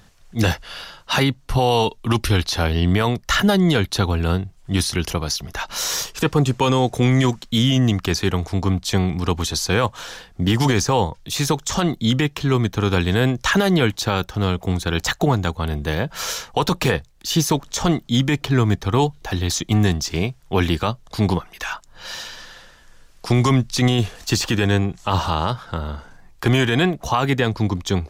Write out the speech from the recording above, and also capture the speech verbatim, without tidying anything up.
네, 하이퍼루프 열차, 일명 탄환열차 관련 뉴스를 들어봤습니다. 휴대폰 뒷번호 공육이이 님께서 이런 궁금증 물어보셨어요. 미국에서 시속 천이백 킬로미터로 달리는 탄환열차 터널 공사를 착공한다고 하는데 어떻게 시속 천이백 킬로미터로 달릴 수 있는지 원리가 궁금합니다. 궁금증이 지식이 되는 아하, 아, 금요일에는 과학에 대한 궁금증